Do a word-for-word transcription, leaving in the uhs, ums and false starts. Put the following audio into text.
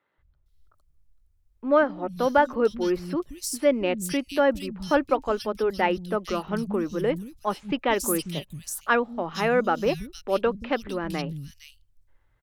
মই হতবাক হৈ পৰিছো যে নেতৃত্বই বিফল প্ৰকল্পটোৰ দায়িত্ব গ্ৰহণ কৰিবলৈ অস্বীকাৰ কৰিছে আৰু সহায়ৰ বাবে পদক্ষেপ লোৱা নাই।